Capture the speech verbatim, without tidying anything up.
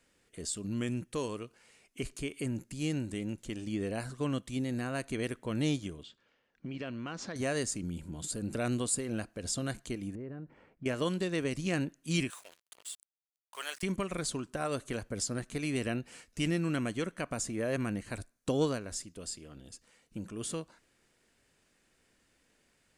es un mentor, es que entienden que el liderazgo no tiene nada que ver con ellos. Miran más allá de sí mismos, centrándose en las personas que lideran y a dónde deberían ir juntos. Con el tiempo el resultado es que las personas que lideran tienen una mayor capacidad de manejar todas las situaciones, incluso